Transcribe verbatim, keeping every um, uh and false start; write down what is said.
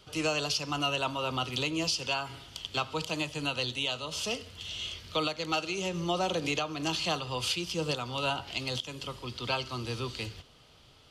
La partida de la Semana de la Moda madrileña será la puesta en escena del día doce, con la que Madrid en Moda rendirá homenaje a los oficios de la moda en el Centro Cultural Conde Duque.